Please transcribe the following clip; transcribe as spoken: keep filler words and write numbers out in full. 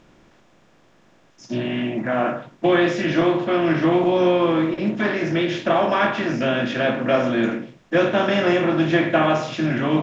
Sim, cara. Pô, esse jogo foi um jogo, infelizmente, traumatizante, né, pro brasileiro. Eu também lembro do dia que tava assistindo o jogo.